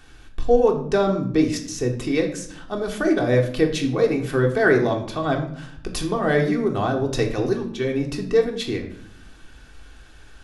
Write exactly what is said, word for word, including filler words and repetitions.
"Poor dumb beast," said T X. "I'm afraid I have kept you waiting for a very long time, but tomorrow you and I will take a little journey to Devonshire."